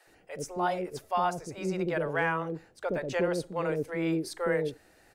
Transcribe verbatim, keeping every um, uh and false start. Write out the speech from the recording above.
It's light, it's fast, it's easy to get around. It's got that generous one oh three square inch